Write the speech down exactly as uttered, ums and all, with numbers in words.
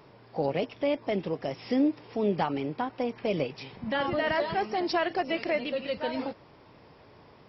corecte pentru că sunt fundamentate pe lege. Dar, dar asta se încearcă de credibilitate.